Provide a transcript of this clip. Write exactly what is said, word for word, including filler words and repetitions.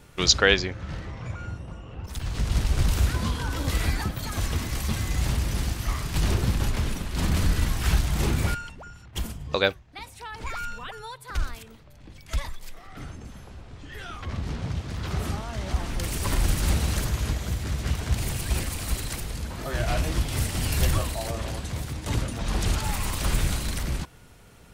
It was crazy. Okay. Let's try that one more time. Okay, I think they have all our ults.